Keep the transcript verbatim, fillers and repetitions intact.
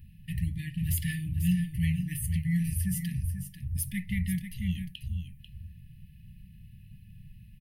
Acrobat must have well-trained vestibular system. The spectator thought